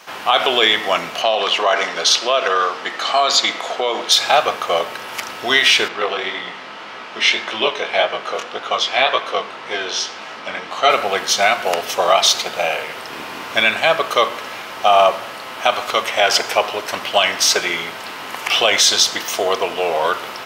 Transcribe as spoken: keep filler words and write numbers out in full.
I believe when Paul is writing this letter, because he quotes Habakkuk, we should really, we should look at Habakkuk, because Habakkuk is an incredible example for us today. And in Habakkuk, uh, Habakkuk has a couple of complaints that he places before the Lord.